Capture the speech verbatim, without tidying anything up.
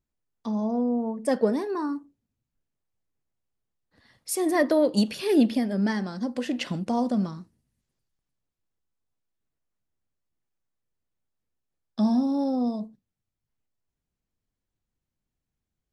哦，在国内吗？现在都一片一片的卖吗？它不是成包的吗？哦